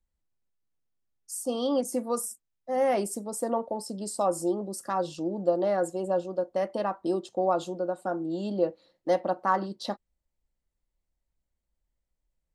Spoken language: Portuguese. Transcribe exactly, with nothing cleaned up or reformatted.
Sim, e se você, é, e se você não conseguir sozinho buscar ajuda, né? Às vezes ajuda até terapêutica ou ajuda da família, né, para estar ali te